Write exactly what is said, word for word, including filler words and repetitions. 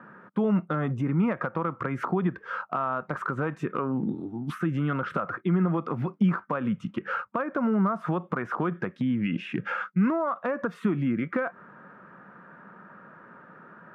том э, дерьме, которое происходит, э, так сказать, э, в Соединенных Штатах. Именно вот в их политике. Поэтому у нас вот происходят такие вещи. Но это все лирика.